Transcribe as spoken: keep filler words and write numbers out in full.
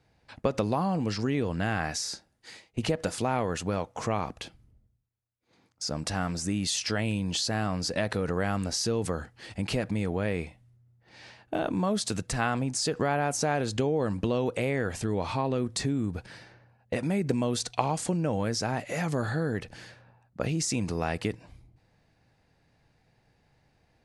But the lawn was real nice. He kept the flowers well cropped. Sometimes these strange sounds echoed around the silver and kept me away. Uh, most of the time he'd sit right outside his door and blow air through a hollow tube. It made the most awful noise I ever heard, but he seemed to like it.